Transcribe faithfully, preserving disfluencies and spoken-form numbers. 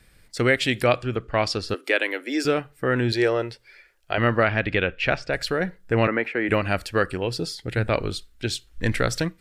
So we actually got through the process of getting a visa for New Zealand. I remember I had to get a chest x-ray. They want to make sure you don't have tuberculosis, which I thought was just interesting.